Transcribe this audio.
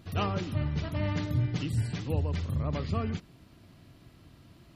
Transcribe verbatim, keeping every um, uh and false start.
Дай, и снова провожаю